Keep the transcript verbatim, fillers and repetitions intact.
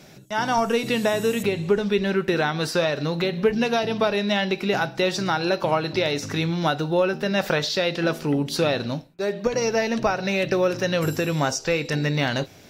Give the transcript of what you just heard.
ഞാൻ ഓർഡർ ചെയ്തിട്ടുണ്ടായത് ഒരു ഗെറ്റ്ബിഡും പിന്നെ ഒരു ടിറാമിസു ആയിരുന്നു. ഗെറ്റ്ബിഡിന്റെ കാര്യം പറയുന്നതാണെങ്കിൽ അത്യാവശ്യം നല്ല ക്വാളിറ്റി ഐസ്ക്രീമും അതുപോലെ തന്നെ ഫ്രഷ് ആയിട്ടുള്ള ഫ്രൂട്ട്സും ആയിരുന്നു. ഗെറ്റ്ബിഡ് ഏതായാലും പറഞ്ഞു കേട്ട പോലെ തന്നെ ഇവിടുത്തെ ഒരു മസ്റ്റ് ഐറ്റം തന്നെയാണ്.